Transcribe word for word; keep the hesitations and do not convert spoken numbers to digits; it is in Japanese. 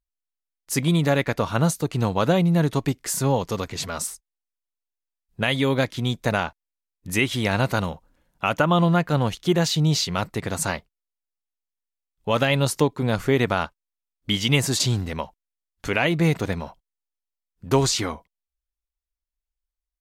次に誰かと話す時の話題になるトピックスをお届けします。内容が気に入ったら、ぜひあなたの頭の中の引き出しにしまってください。話題のストックが増えれば、ビジネスシーンでも、プライベートでも、どうしよう。